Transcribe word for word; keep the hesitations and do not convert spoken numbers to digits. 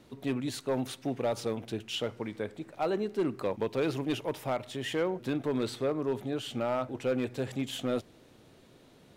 bliską współpracę tych trzech politechnik, ale nie tylko, bo to jest również otwarcie się tym pomysłem również na uczelnie techniczne.